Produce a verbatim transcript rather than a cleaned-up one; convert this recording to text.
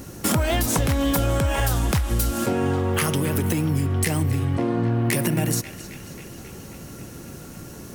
Prancing around. I'll do everything you tell me. Got the medicine.